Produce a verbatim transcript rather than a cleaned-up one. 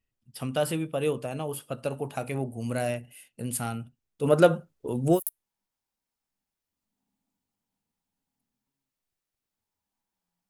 क्षमता से भी परे होता है ना, उस पत्थर को उठा के वो घूम रहा है इंसान। तो मतलब वो